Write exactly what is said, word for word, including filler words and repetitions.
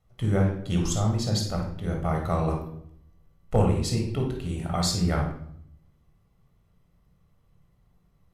Työkiusaamisesta työpaikalla. Poliisi tutkii asiaa.